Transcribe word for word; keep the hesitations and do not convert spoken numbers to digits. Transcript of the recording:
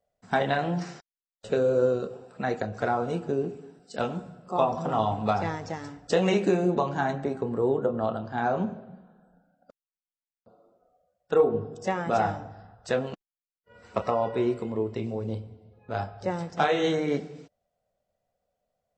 hai nắng chờ này càng cao ní cứ chẳng còn khó nòng và chẳng ní cứ bằng hai pi cùng rú đầm nọ đằng hám trùng và chẳng to pi cùng rú tí mùi này và ai